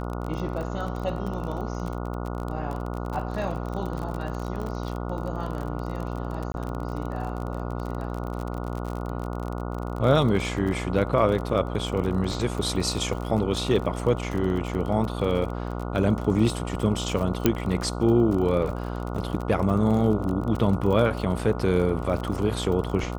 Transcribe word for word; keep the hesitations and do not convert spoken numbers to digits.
Et j'ai passé un très bon moment aussi. Voilà. Après, en programmation, si je programme un musée, en général, c'est un musée d'art. Ouais, un musée d'art contemporain. Ouais, mais je suis, je suis d'accord avec toi. Après, sur les musées, il faut se laisser surprendre aussi. Et parfois, tu, tu rentres euh, à l'improviste où tu tombes sur un truc, une expo ou euh, un truc permanent ou, ou temporaire qui, en fait, euh, va t'ouvrir sur autre chose.